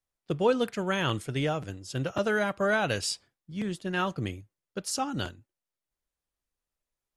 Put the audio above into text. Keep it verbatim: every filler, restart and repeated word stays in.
The boy looked around for the ovens and other apparatus used in alchemy, but saw none.